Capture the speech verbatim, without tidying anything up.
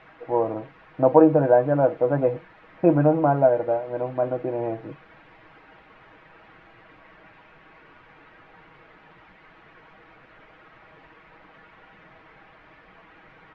por, no por intolerancia a la lactosa, que sí, menos mal, la verdad, menos mal no tienes eso.